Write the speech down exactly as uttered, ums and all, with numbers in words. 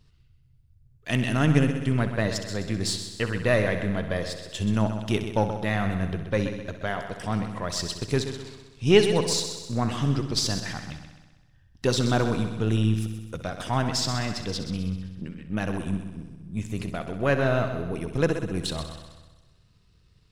And, and I'm going to do my best, because I do this every day, I do my best to not get bogged down in a debate about the climate crisis, because here's what's one hundred percent happening. Doesn't matter what you believe about climate science, it doesn't mean matter what you, you think about the weather or what your political beliefs are.